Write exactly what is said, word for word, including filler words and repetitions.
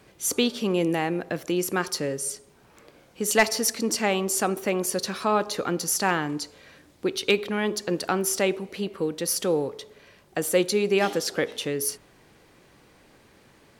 speaking in them of these matters. His letters contain some things that are hard to understand, which ignorant and unstable people distort, as they do the other scriptures.